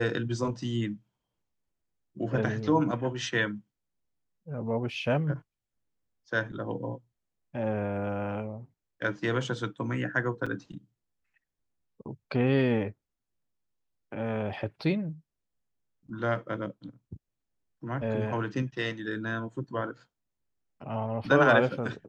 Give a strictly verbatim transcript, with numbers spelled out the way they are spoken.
البيزنطيين، وفتحت ال- لهم أبواب الشام. باب الشام. سهل أهو أه. آه... كانت يا باشا ستمية حاجة و30. اوكي. آه... حطين. لا لا لا، معاك آه... محاولتين تاني لأنها المفروض تبقى عارفها. آه، ده أنا المفروض عارفها. عارفها.